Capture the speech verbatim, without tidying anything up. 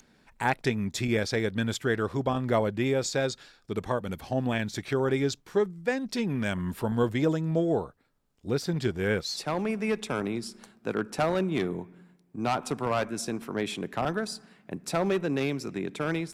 Acting T S A Administrator Juban Gawadia says the Department of Homeland Security is preventing them from revealing more. Listen to this. Tell me the attorneys that are telling you not to provide this information to Congress, and tell me the names of the attorneys